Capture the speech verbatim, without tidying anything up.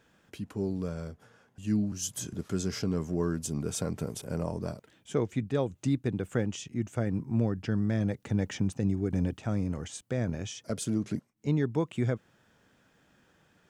people uh, used the position of words in the sentence and all that. So if you delve deep into French, you'd find more Germanic connections than you would in Italian or Spanish. Absolutely. In your book, you have